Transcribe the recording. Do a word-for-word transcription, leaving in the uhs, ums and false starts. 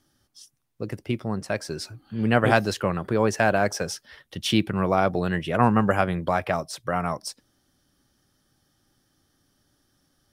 Look at the people in Texas. We never had this growing up. We always had access to cheap and reliable energy. I don't remember having blackouts, brownouts.